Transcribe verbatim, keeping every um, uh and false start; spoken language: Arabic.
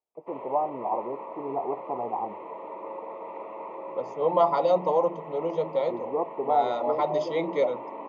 فاكر طبعا العربيات الصيني لا وحشه بعيد عنها. بس هما حاليا طوروا التكنولوجيا بتاعتهم، بالظبط بقى ما ما حدش ينكر